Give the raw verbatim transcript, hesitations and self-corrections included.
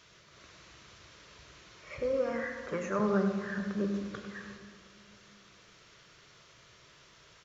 фея тяжелой атлетики.